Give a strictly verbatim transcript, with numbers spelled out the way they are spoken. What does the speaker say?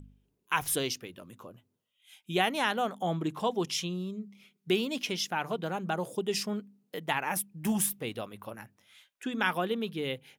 افزایش پیدا میکنه. یعنی الان آمریکا و چین بین کشورها دارن برای خودشون در اصل دوست پیدا میکنن. توی مقاله میگه